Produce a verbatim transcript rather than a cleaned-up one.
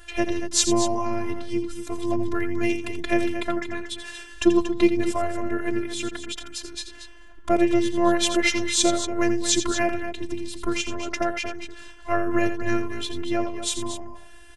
Headed, small-eyed youth of lumbering make and heavy countenance, to look dignified under any circumstances. But it is more especially so when superadded to these personal attractions are a red nose and yellow small,